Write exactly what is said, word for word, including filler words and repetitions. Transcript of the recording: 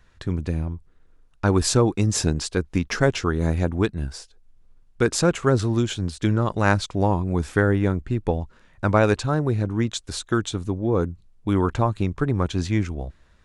to Madame. I was so incensed at the treachery I had witnessed. But such resolutions do not last long with very young people, and by the time we had reached the skirts of the wood, we were talking pretty much as usual.